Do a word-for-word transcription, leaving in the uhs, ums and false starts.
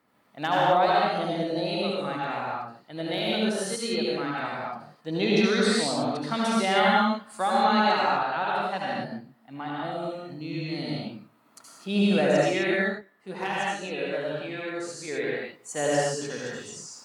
And I will write on him the name of my God, and the name of the city of my God, the New Jerusalem, which comes down from my God out of heaven, and my own new name. He who has ear, who has an ear, let him hear what the Spirit says to the churches.